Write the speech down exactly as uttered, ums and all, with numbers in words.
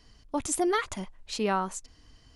"What is the matter?" she asked.